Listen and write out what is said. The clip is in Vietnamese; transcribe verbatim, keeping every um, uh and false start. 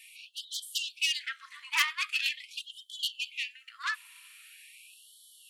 Khi là một thời gian á thì em lại suy nghĩ nhiều nữa.